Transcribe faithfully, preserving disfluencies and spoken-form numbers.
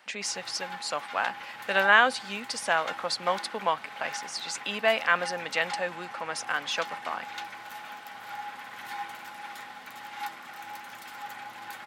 system software that allows you to sell across multiple marketplaces such as eBay, Amazon, Magento, WooCommerce, and Shopify.